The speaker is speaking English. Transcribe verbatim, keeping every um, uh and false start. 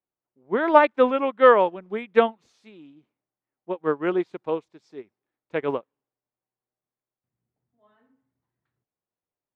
We're like the little girl when we don't see what we're really supposed to see. Take a look.